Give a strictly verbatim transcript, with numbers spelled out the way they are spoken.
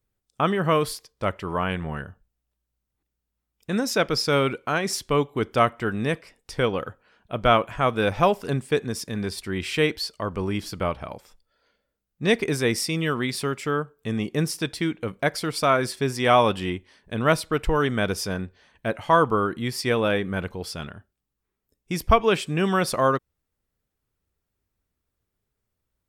I'm your host, Doctor Ryan Moyer. In this episode, I spoke with Doctor Nick Tiller about how the health and fitness industry shapes our beliefs about health. Nick is a senior researcher in the Institute of Exercise Physiology and Respiratory Medicine at Harbor U C L A Medical Center. He's published numerous articles